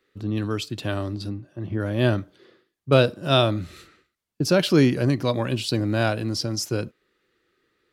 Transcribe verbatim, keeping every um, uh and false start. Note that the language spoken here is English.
in university towns, and, and here I am. But um, it's actually, I think, a lot more interesting than that, in the sense that